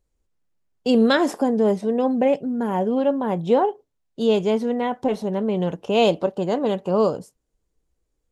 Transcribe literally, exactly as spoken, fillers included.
Y más cuando es un hombre maduro, mayor, y ella es una persona menor que él, porque ella es menor que vos.